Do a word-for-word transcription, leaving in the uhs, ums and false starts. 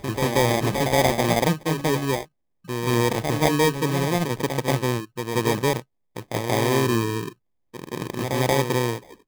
Entonces, me falta ahora con la responsabilidad de resaltarle eso, ¿verdad? De tratar de devolver esta labor y